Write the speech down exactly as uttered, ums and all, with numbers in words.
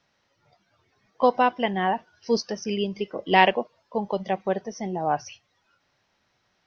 Copa aplanada, fuste cilíndrico, largo, con contrafuertes en la base.